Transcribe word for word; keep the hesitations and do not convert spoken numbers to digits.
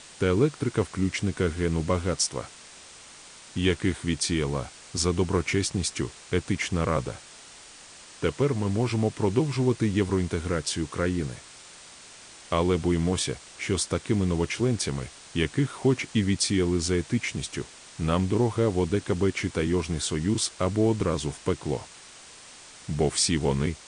та електрика включника гену багатства, яких відсіяла за доброчесністю етична рада. Тепер ми можемо продовжувати євроінтеграцію країни. Але боїмося, що з такими новочленцями, яких хоч і відсіяли за етичністю, нам дорога в ОДКБ чи Таєжний Союз або одразу в пекло. Бо всі вони